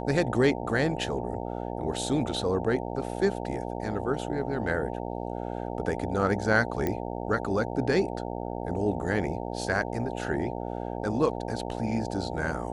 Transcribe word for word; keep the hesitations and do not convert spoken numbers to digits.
They had great-grandchildren and were soon to celebrate the fiftieth anniversary of their marriage. But they could not exactly recollect the date, and old Granny sat in the tree and looked as pleased as now.